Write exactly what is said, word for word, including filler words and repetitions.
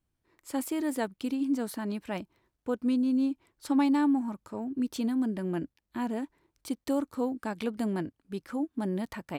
सासे रोजाबगिरि हिनजावसानिफ्राय पद्मिनिनि समायना महरखौ मिथिनो मोनदोंमोन आरो चित्तौड़खौ गाग्लोबदोंमोन बिखौ मोननो थाखाय।